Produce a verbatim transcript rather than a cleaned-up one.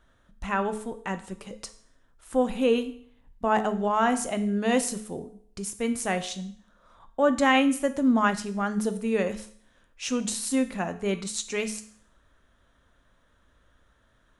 powerful advocate, for he, by a wise and merciful dispensation, ordains that the mighty ones of the earth should succour their distressed